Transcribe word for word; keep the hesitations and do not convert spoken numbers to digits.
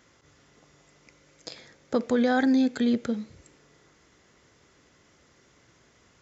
популярные клипы